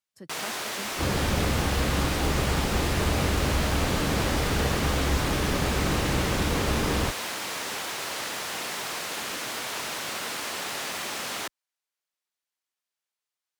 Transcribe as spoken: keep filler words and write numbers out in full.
to trust